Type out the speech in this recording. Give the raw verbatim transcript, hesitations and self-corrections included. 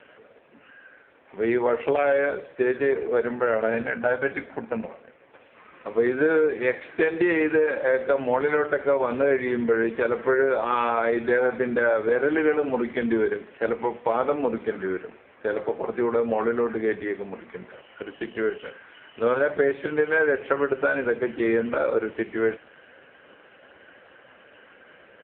അപ്പൊ ഈ വഷളായ സ്റ്റേജ് വരുമ്പോഴാണ് അതിന് ഡയബറ്റിക് ഫുഡ് എന്ന് പറയുന്നത്. അപ്പൊ ഇത് എക്സ്റ്റെൻഡ് ചെയ്ത് ഒക്കെ മുകളിലോട്ടൊക്കെ വന്നു കഴിയുമ്പോൾ ചിലപ്പോൾ ആ ഇദ്ദേഹത്തിന്റെ വിരലുകൾ മുറിക്കേണ്ടി വരും, ചിലപ്പോൾ പാദം മുറിക്കേണ്ടി വരും, ചിലപ്പോൾ കുറച്ചുകൂടെ മുകളിലോട്ട് കയറ്റിയൊക്കെ മുറിക്കേണ്ട ഒരു സിറ്റുവേഷൻ എന്ന് പറഞ്ഞാൽ പേഷ്യന്റിനെ രക്ഷപ്പെടുത്താൻ ഇതൊക്കെ ചെയ്യേണ്ട ഒരു സിറ്റുവേഷൻ